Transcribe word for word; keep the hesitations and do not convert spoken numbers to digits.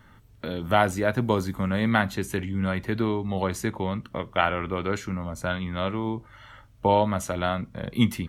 وضعیت بازیکن‌های منچستر یونایتد رو مقایسه کن، قرارداداشون و مثلا اینا رو با مثلا این تیم.